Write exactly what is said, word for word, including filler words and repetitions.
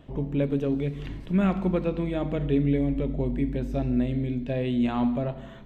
To play पे जाओगे तो मैं आपको बता दूं यहाँ पर ड्रीम इलेवन पर कोई भी पैसा नहीं मिलता है। यहाँ पर